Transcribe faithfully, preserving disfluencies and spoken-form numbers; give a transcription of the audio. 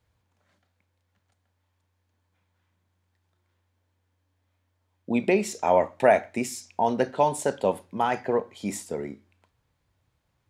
We base our practice on the concept of microhistory.